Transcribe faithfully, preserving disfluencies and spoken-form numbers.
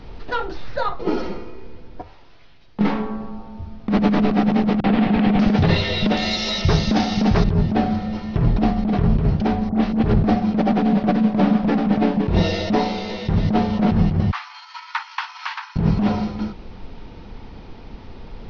Thumbs up!